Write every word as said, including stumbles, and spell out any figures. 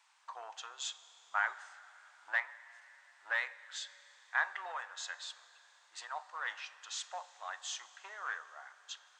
Quarters, mouth, length, legs, and loin assessment is in operation to spotlight superior rams